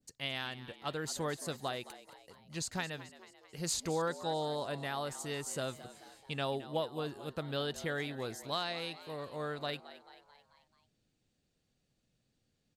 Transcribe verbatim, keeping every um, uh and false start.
and other sorts of like just kind of historical analysis of, you know, what was what the military was like, or or like